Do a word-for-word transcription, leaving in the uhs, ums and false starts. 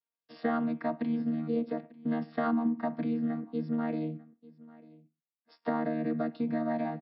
Самый капризный ветер на самом капризном из морей. Старые рыбаки говорят,